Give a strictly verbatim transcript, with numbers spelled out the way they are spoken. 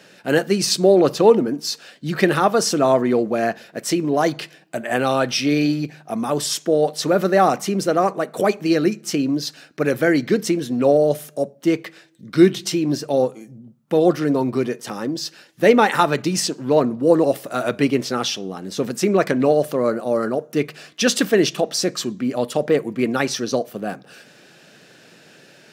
And at these smaller tournaments, you can have a scenario where a team like an N R G, a Mouse Sports, whoever they are, teams that aren't like quite the elite teams, but are very good teams, North, Optic, good teams, or bordering on good at times, they might have a decent run, one off a, a big international line. And so if a team like a North or an, or an Optic, just to finish top six would be, or top eight would be a nice result for them.